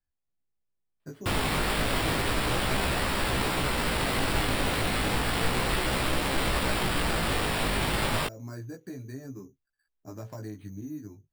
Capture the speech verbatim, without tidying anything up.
Mas dependendo da farinha de milho,